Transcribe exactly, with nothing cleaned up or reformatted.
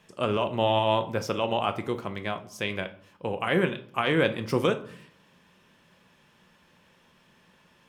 a lot more, there's a lot more article coming out saying that, oh, are you an, are you an introvert?